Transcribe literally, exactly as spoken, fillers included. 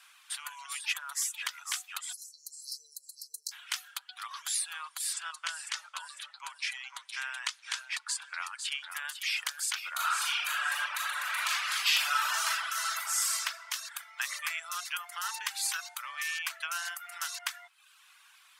tu částečnost. Trochu si od sebe odpočiňte, však se vrátíte, však se vrátíte. Čas, nechej ho doma, běž se projít ven.